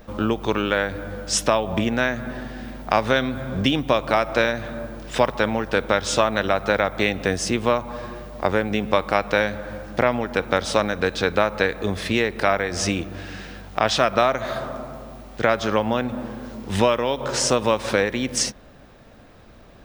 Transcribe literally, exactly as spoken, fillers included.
lucrurile stau bine. Avem, din păcate, foarte multe persoane la terapie intensivă, avem, din păcate, prea multe persoane decedate în fiecare zi. Așadar, dragi români, vă rog să vă feriți